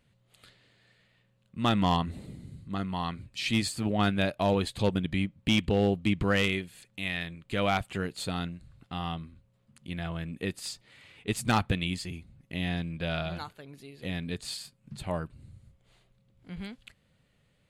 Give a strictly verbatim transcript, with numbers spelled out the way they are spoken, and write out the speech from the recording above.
My mom. My mom. She's the one that always told me to be be bold, be brave, and go after it, son. Um, you know, and it's it's not been easy, and uh, nothing's easy, and it's it's hard. Mm-hmm.